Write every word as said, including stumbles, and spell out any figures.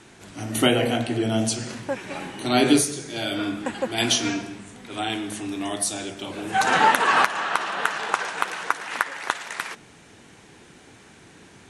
I'm afraid I can't give you an answer. Can I just um, mention that I'm from the north side of Dublin?